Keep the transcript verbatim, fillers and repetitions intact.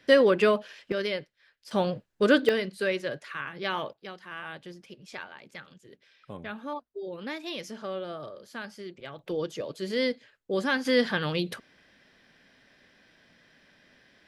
所以我就有点从我就有点追着他要要他就是停下来这样子、嗯、然后我那天也是喝了算是比较多酒，只是我算是很容易吐